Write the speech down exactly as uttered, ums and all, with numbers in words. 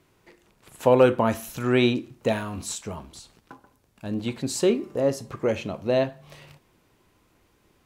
followed by three down strums. And you can see there's a progression up there.